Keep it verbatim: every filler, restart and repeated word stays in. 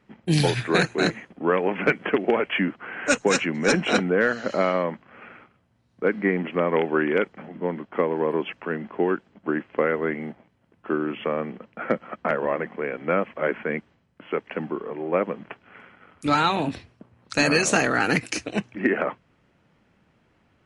most directly relevant to what you what you mentioned there. Um, that game's not over yet. We're going to Colorado Supreme Court. Brief filing occurs on, ironically enough, I think, September eleventh. Wow. That uh, is ironic. Yeah.